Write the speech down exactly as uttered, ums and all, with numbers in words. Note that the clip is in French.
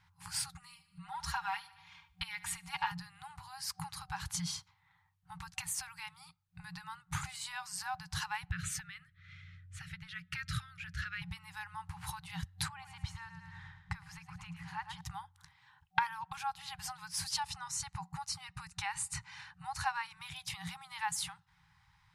vous soutenez mon travail et accédez à de nombreuses contreparties. Mon podcast Sologamy me demande plusieurs heures de travail par semaine. Ça fait déjà quatre ans que je travaille bénévolement pour produire tous les épisodes que vous écoutez gratuitement. Alors aujourd'hui, j'ai besoin de votre soutien financier pour continuer le podcast. Mon travail mérite une rémunération.